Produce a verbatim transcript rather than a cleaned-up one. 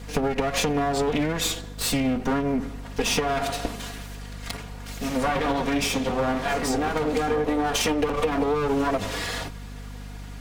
the reduction nozzle ears to bring the shaft in the right elevation to where I'm at. So now that we got everything all shimmed up down below, we want to